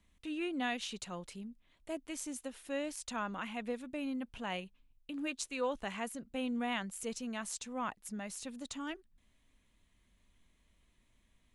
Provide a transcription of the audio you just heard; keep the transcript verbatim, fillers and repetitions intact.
Do you know, she told him, that this is the first time I have ever been in a play in which the author hasn't been round setting us to rights most of the time?